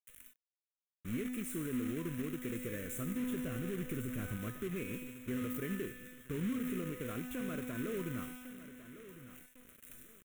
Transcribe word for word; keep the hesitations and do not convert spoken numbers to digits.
இயற்கை சூழல்ல ஓடும் போது கிடைக்கிற சந்தோஷத்தை அனுபவிக்கிறதுக்காக மட்டுமே என்னோட ஃப்ரெண்டு தொண்ணூறு கிலோமீட்டர் அல்ட்ரா மாரத்தான்ல ஓடுனான்.